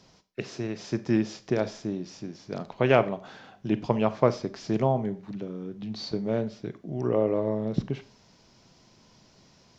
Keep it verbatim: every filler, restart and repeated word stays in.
Et c'est- c'était c'était assez c'est c'est incroyable, hein. Les premières fois, c'est excellent, mais au bout de la- d'une semaine, c'est ouh là là, est-ce que je...